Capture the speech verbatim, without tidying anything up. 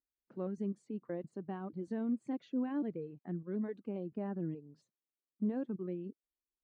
closing secrets about his own sexuality and rumored gay gatherings. Notably,